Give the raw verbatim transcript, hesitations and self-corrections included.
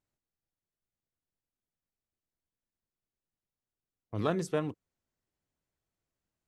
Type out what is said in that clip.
والله نسبيا.